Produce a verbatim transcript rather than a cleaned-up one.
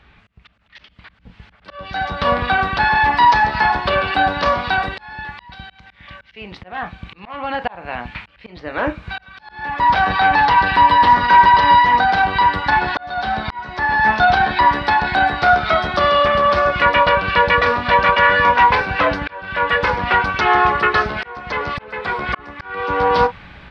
Fins demà. Molt bona tarda. Fins demà.